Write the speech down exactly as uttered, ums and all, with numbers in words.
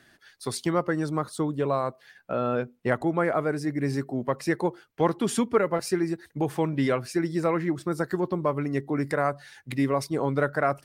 co s těma penězma chcou dělat, uh, jakou mají averzi k riziku, pak si jako portu super, pak si lidi, nebo fondy, ale si lidi založí, už jsme taky o tom bavili několikrát, kdy vlastně Ondra Krát